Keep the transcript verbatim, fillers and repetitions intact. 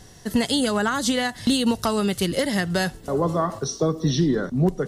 الاستثنائية والعاجلة لمقاومة الإرهاب. وضع استراتيجية متكاملة